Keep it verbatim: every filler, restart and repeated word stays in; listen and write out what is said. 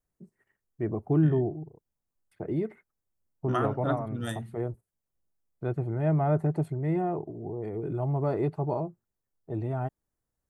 بيبقى مم. كله فقير، ما كله عدا عبارة عن تلاتة في المية. حرفيا ثلاثة في المية، ما عدا ثلاثة في المية واللي هم بقى ايه طبقة اللي هي